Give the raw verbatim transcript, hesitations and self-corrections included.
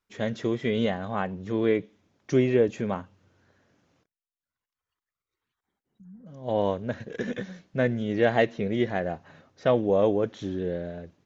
全球巡演的话，你就会追着去吗？哦，那那你这还挺厉害的。像我，我只